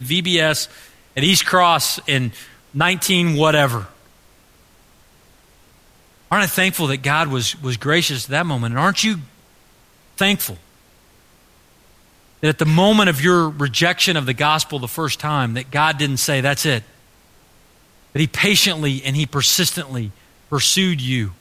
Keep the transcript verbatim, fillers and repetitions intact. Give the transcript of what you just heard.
V B S at East Cross in nineteen whatever. Aren't I thankful that God was, was gracious at that moment? And aren't you thankful that at the moment of your rejection of the gospel the first time, that God didn't say, that's it. That he patiently and he persistently pursued you